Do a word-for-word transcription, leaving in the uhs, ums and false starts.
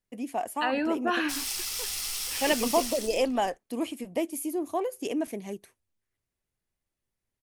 دي فصعب أيوه تلاقي مكان. فعلًا. فأنا أنتِ بافضّل يا إما تروحي في بداية السيزون خالص، يا إما في نهايته.